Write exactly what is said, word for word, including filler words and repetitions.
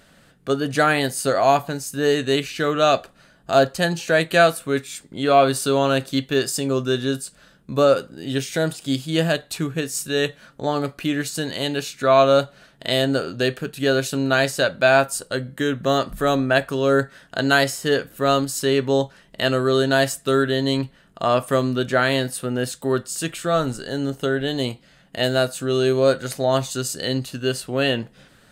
But the Giants, their offense today, they showed up. Uh, ten strikeouts, which you obviously want to keep it single digits. But Yastrzemski, he had two hits today, along with Peterson and Estrada. And they put together some nice at-bats, a good bunt from Meckler, a nice hit from Sable, and a really nice third inning uh, from the Giants when they scored six runs in the third inning. And that's really what just launched us into this win.